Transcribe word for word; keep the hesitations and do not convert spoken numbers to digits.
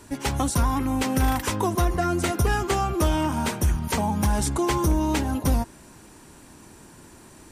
Osanula, kuva dance kwe ngoma from my school.